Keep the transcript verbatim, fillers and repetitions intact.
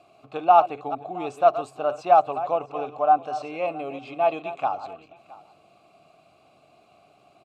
coltellate con cui è stato straziato il corpo del quarantaseienne originario di Casoli.